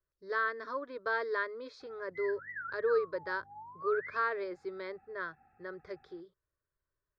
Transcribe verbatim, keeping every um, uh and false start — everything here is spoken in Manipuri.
ꯂꯥꯟ ꯍꯧꯔꯤꯕ ꯂꯥꯟꯃꯤꯁꯤꯡ ꯑꯗꯨ ꯑꯔꯣꯏꯕꯗ ꯒꯨꯔꯈꯥ ꯔꯦꯖꯤꯃꯦꯟꯠꯅ ꯅꯝꯊꯈꯤ꯫